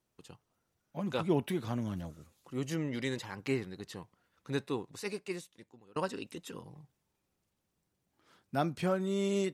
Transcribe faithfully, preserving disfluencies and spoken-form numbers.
거죠. 아니 그러니까 그게 어떻게 가능하냐고. 요즘 유리는 잘 안 깨지는데 그렇죠. 근데 또 뭐 세게 깨질 수도 있고 뭐 여러 가지가 있겠죠. 남편이